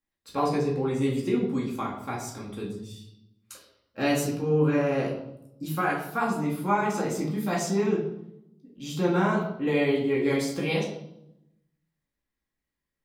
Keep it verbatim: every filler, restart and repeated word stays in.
Tu penses que c'est pour les éviter ou pour y faire face, comme tu as dit? Euh, c'est pour euh, y faire face des fois, ça, c'est plus facile. Justement, il y, y a un stress.